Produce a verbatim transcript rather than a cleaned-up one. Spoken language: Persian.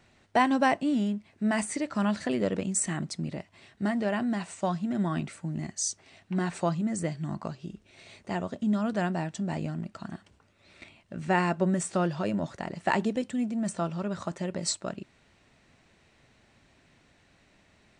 بنابراین مسیر کانال خیلی داره به این سمت میره. من دارم مفاهیم مایندفولنس، مفاهیم ذهن آگاهی، در واقع اینا رو دارم براتون بیان میکنم و با مثالهای مختلف، و اگه بتونید این مثالها رو به خاطر بسپارید.